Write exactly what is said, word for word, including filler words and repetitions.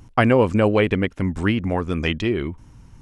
I know of no way to make them breed more than they do.